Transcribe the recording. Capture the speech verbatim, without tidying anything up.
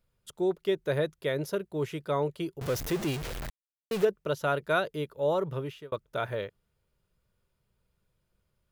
Scope के तहत cancer कोशिकाओं की उपस्थिति, व्यक्तिगत प्रसार का एक और भविष्यवक्ता है.